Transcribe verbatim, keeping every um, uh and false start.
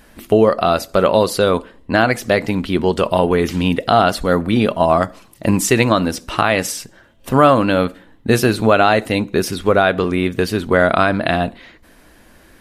for us, but also not expecting people to always meet us where we are and sitting on this pious throne of, this is what I think, this is what I believe, this is where I'm at.